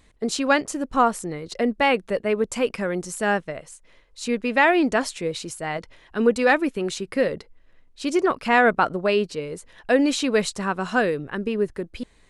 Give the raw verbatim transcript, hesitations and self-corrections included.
and she went to the parsonage and begged that they would take her into service. She would be very industrious, she said, and would do everything she could. She did not care about the wages, only she wished to have a home and be with good people.